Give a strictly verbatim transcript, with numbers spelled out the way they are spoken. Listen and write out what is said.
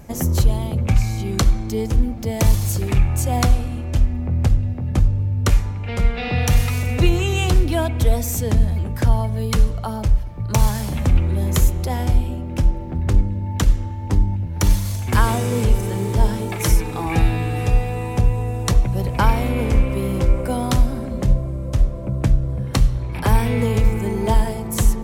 has changed, you didn't dare to take. Being your dresser and cover you up, my mistake. I leave the lights on, but I will be gone. I leave the lights